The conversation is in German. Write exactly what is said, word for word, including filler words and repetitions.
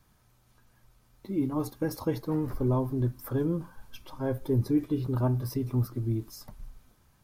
Die in Ost-West-Richtung verlaufende Pfrimm streift den südlichen Rand des Siedlungsgebiets.